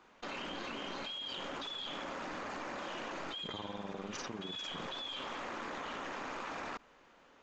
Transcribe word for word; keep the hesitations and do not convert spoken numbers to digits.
ああ、そうですね。